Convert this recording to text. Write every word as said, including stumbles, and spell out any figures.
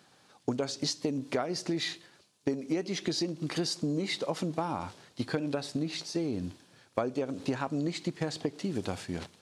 Und das ist den geistlich, den irdisch gesinnten Christen nicht offenbar. Die können das nicht sehen, weil deren, die haben nicht die Perspektive dafür.